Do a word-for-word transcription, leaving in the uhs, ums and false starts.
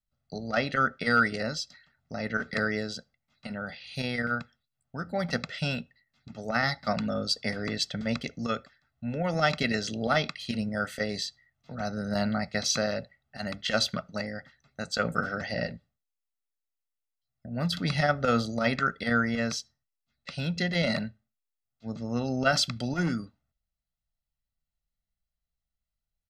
lighter areas, lighter areas in her hair. We're going to paint black on those areas to make it look more like it is light hitting her face rather than, like I said, an adjustment layer that's over her head. And once we have those lighter areas painted in with a little less blue,